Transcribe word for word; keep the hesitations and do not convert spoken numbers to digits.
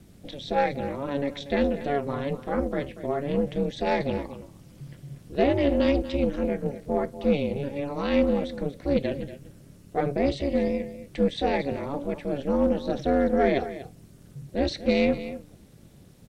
to Saginaw and extended their line from Bridgeport into Saginaw. Then in nineteen fourteen, a line was completed from Bay City to Saginaw, which was known as the Third Rail. This gave